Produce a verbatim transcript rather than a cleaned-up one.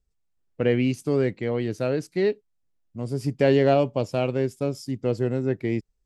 previsto de que, oye, ¿sabes qué? No sé si te ha llegado a pasar de estas situaciones de que